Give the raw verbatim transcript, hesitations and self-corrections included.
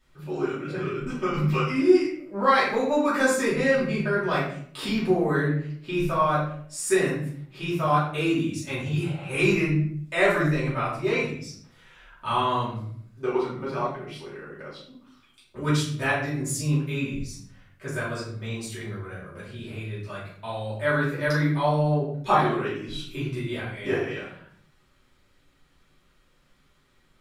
Fully understood. But he, right. Well, well, because to him, he heard like keyboard, he thought synth, he thought eighties, and he hated everything about the eighties. Um, that wasn't Metallica or Slayer, I guess. Which that didn't seem eighties because that wasn't mainstream or whatever. But he hated like all everything, every all popular eighties. He did, yeah, yeah, yeah, yeah. yeah.